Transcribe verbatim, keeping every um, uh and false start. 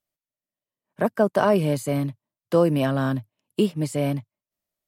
Rakkautta aiheeseen, toimialaan, ihmiseen